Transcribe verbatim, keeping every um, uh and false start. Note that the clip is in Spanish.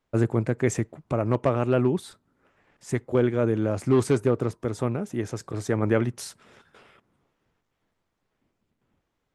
Haz de cuenta que se, cu- para no pagar la luz, se cuelga de las luces de otras personas y esas cosas se llaman diablitos.